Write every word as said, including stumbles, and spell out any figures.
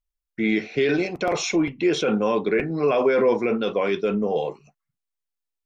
Bu helynt arswydus yno gryn lawer o flynyddoedd yn ôl.